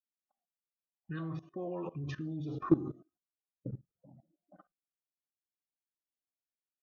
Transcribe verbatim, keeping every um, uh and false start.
and fall into the pool.